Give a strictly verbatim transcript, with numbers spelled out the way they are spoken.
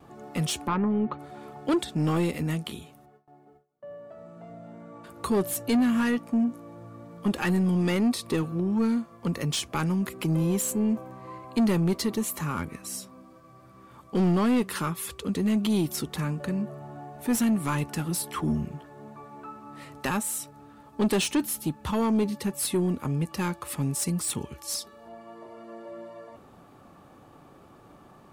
Entspannung und neue Energie. Kurz innehalten und einen Moment der Ruhe und Entspannung genießen in der Mitte des Tages, um neue Kraft und Energie zu tanken für sein weiteres Tun. Das unterstützt die Power-Meditation am Mittag von Sing Souls.